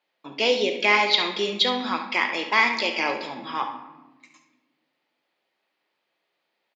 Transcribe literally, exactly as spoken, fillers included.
基業街重建中學隔離班嘅舊同學